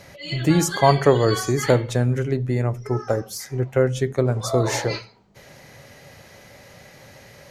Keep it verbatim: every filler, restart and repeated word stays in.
These controversies have generally been of two types: liturgical and social.